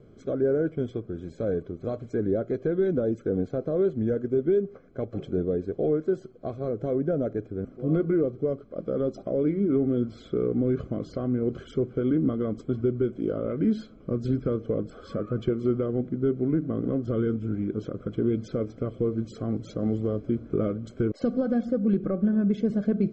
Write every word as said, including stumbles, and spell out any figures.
წყალი არ არის ჩვენ სოფელში საერთოდ. ათი წელი აკეთებენ, დაიწყებენ სათავეს, მიაგდებენ, გაფუჭდება ისე. ყოველ წელს ახალ თავიდან აკეთებენ. ბუნებრივად გვაქვს პატარა წყალი, რომელიც მოიხმარს სამი ოთხი სოფელი, მაგრამ წყლის დებეტი არ არის. ძირითადად ვართ საქაჩებზე დამოკიდებული, მაგრამ ძალიან ძვირია საქაჩები, ერთ საათის დაახლოებით სამოცი სამოცდაათი ლარი ჯდება. სოფლად არსებული პრობლემების შესახებ